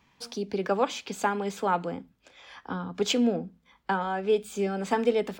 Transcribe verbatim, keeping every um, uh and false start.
переговорщики самые слабые. Почему? Ведь на самом деле это